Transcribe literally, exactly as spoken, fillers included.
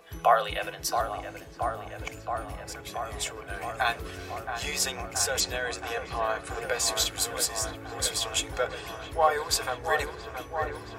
barley evidence, barley evidence, barley evidence, barley evidence, barley extraordinary, and using certain areas of the empire for the best use of resources, resource. But what I also found really